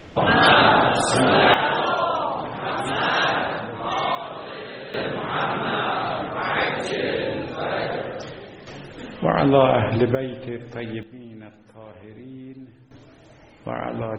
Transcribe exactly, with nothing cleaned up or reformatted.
وعلى أهل بيت الطيبين الطاهرين وعلى